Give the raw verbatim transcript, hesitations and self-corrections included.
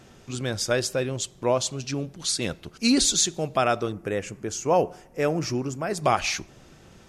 Os mensais estariam próximos de um por cento. Isso, se comparado ao empréstimo pessoal, é um juros mais baixo.